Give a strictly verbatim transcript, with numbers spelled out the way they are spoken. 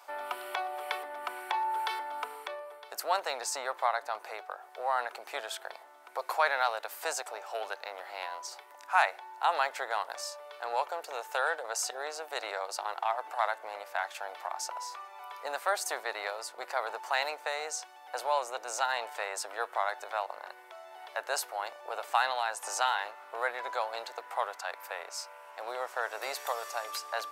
It's one thing to see your product on paper or on a computer screen, but quite another to physically hold it in your hands. Hi, I'm Mike Dragonis, and welcome to the third of a series of videos on our product manufacturing process. In the first two videos, we covered the planning phase as well as the design phase of your product development. At this point, with a finalized design, we're ready to go into the prototype phase, and we refer to these prototypes as